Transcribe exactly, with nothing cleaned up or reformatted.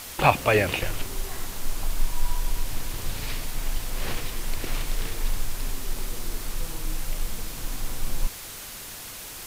pappa egentligen.